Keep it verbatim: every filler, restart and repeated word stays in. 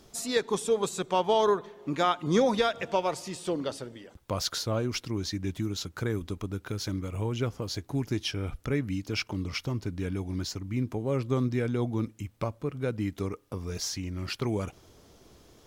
Si e Kosovës së pavarur nga njohja e pavarësisë sonë nga Serbia. Pas kësaj, ushtruesi i detyrës së kreut të P D K-s Enver Hoxha tha se Kurti që prej vitesh kundërshtonte dialogun me Serbinë, po vazhdon dialogun i papërgatitur dhe si nënshtruar.